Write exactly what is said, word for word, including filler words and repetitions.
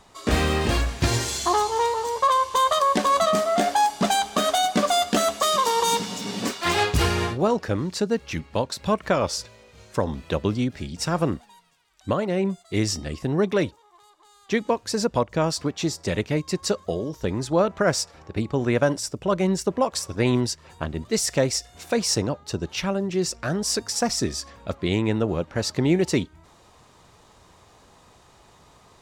Welcome to the Jukebox Podcast from W P Tavern. My name is Nathan Wrigley. Jukebox is a podcast which is dedicated to all things WordPress, the people, the events, the plugins, the blocks, the themes, and in this case, facing up to the challenges and successes of being in the WordPress community.